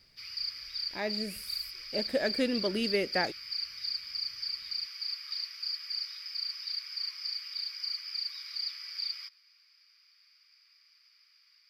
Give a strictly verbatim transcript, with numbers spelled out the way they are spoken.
I just, I, I couldn't believe it that